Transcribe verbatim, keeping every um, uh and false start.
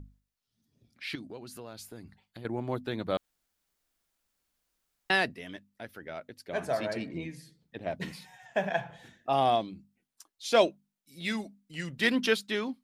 Shoot, what was the last thing? I had one more thing about. Ah, damn it. I forgot. It's gone. That's all right. He's... It happens. um, so you you didn't just do